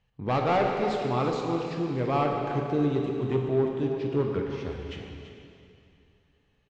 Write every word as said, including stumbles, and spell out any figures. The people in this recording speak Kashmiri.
واگاڈ کِس شُمالس منٛز چھُ میواڑ خٕطہٕ ییٚتہِ اُدے پور تہٕ چِتور گڑھ شہر چھِ۔